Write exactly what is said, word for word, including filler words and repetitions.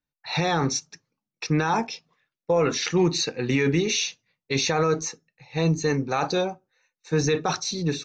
Ernst Knack, Paul Schultze-Liebig et Charlotte Heinzenblätter faisaient partie de son